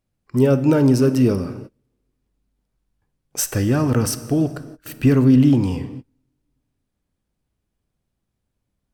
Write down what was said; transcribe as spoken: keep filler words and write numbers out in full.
Ни одна не задела. Стоял раз полк в первой линии.